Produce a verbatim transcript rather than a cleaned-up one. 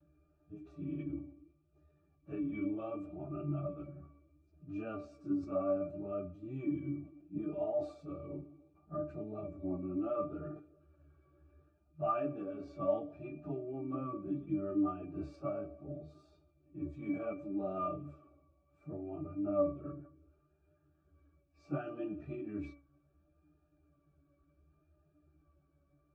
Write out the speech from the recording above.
to you, that you love one another. Just as I have loved you, you also are to love one another. By this, all people will know that you are my disciples, if you have love for one another. Simon Peter